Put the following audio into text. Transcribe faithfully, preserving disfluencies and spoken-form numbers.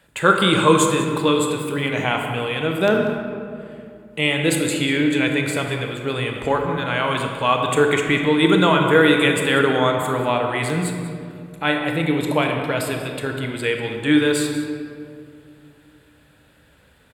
Turkey hosted close to three and a half million of them, and this was huge, and I think something that was really important, and I always applaud the Turkish people, even though I'm very against Erdogan for a lot of reasons. I, I think it was quite impressive that Turkey was able to do this.